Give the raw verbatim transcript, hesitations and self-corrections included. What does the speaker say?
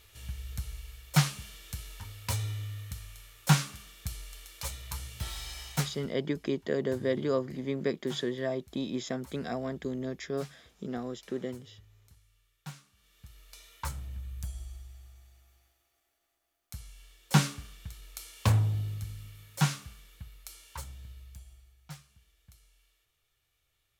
As an educator, the value of giving back to society is something I want to nurture in our students.